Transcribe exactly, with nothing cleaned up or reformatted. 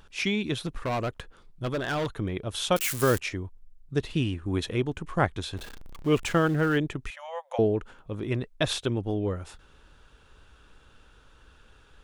She is the product of an alchemy of such virtue that he who is able to practice it will turn her into pure gold of inestimable worth.